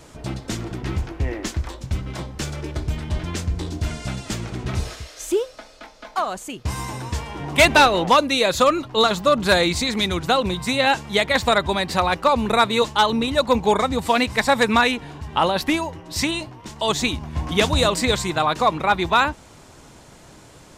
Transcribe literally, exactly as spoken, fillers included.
Mm. Sí o sí? Què tal? Bon dia, són les dotze i sis minuts del migdia i a aquesta hora comença la Com Ràdio, el millor concurs radiofònic que s'ha fet mai a l'estiu, sí o sí. I avui el sí o sí de la Com Ràdio va